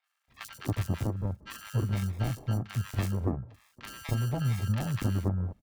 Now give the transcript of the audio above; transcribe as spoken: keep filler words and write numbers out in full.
To tak naprawdę organizacja i planowanie. Planowanie dnia i planowanie